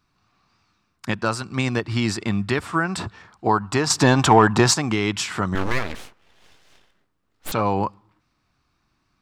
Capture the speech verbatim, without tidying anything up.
It doesn't mean that he's indifferent or distant or disengaged from your life. So